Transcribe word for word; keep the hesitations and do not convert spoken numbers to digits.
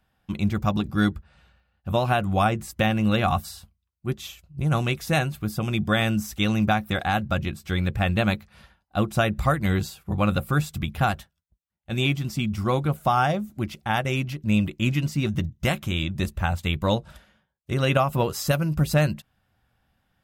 Interpublic Group have all had wide-spanning layoffs, which, you know, makes sense with so many brands scaling back their ad budgets during the pandemic. Outside partners were one of the first to be cut. And the agency Droga five, which Ad Age named Agency of the Decade this past April, they laid off about seven percent.